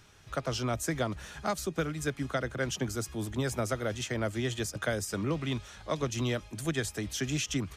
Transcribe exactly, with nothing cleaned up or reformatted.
Katarzyna Cygan, a w Superlidze Piłkarek Ręcznych zespół z Gniezna zagra dzisiaj na wyjeździe z K S M Lublin o godzinie dwudziestej trzydzieści.